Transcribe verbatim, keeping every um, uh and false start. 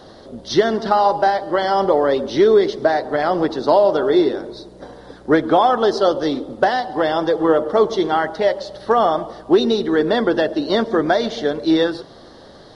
Gentile background or a Jewish background, which is all there is, regardless of the background that we're approaching our text from, we need to remember that the information is